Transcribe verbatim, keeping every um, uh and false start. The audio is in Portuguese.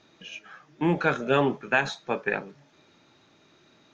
Um carregando um pedaço de papel.